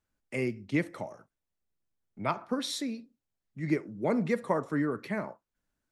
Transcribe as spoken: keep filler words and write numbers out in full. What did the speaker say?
a gift card, not per seat. You get one gift card for your account.